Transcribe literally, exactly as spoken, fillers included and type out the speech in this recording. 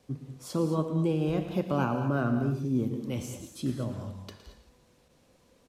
Sylwodd neb heblaw mam ei hun nes i ti ddod.